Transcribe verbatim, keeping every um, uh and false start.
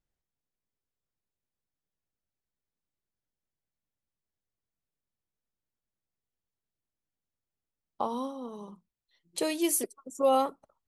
哦，就意思就是说。